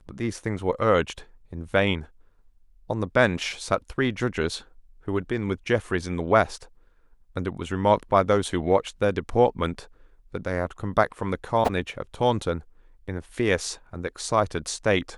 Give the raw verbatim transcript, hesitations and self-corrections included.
but these things were urged in vain. On the bench sat three judges who had been with Jeffreys in the West, and it was remarked by those who watched their deportment that they had come back from the carnage at Taunton in a fierce and excited state.